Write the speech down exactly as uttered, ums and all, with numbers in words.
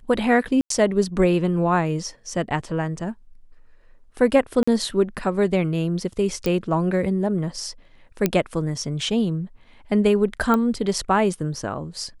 "What Heracles said was brave and wise," said Atalanta. "Forgetfulness would cover their names if they stayed longer in Lemnos, forgetfulness and shame, and they would come to despise themselves.